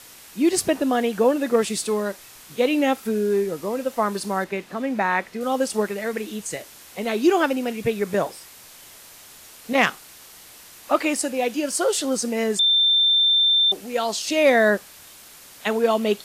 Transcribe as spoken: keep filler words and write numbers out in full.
You just spent the money going to the grocery store, getting that food, or going to the farmer's market, coming back, doing all this work, and everybody eats it. And now you don't have any money to pay your bills. Now, okay, so the idea of socialism is we all share and we all make